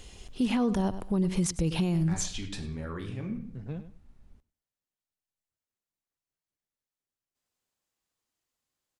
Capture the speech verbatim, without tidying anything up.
He held up one of his big hands. Asked you to marry him? Mm-hmm.